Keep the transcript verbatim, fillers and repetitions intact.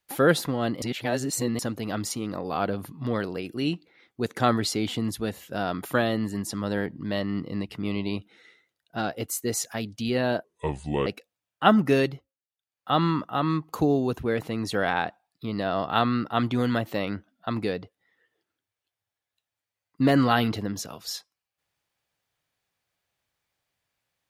First one is because it's in something I'm seeing a lot of more lately with conversations with um, friends and some other men in the community. Uh, it's this idea of like, like, I'm good. I'm I'm cool with where things are at. You know, I'm I'm doing my thing. I'm good. Men lying to themselves.